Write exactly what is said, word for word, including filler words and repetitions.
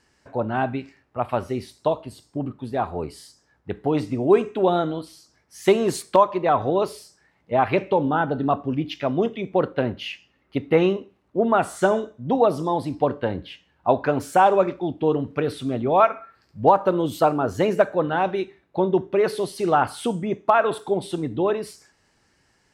Conab para fazer estoques públicos de arroz. Depois de oito anos sem estoque de arroz, é a retomada de uma política muito importante, que tem uma ação, duas mãos importantes. Alcançar o agricultor um preço melhor, bota nos armazéns da Conab, quando o preço oscilar, subir para os consumidores,